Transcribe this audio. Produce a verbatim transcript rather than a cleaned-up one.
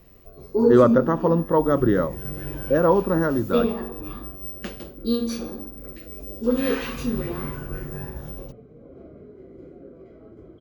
Eu até estava falando para o Gabriel. Era outra realidade.